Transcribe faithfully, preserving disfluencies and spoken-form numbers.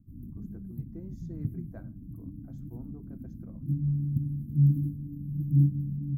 statunitense e britannico a sfondo catastrofico.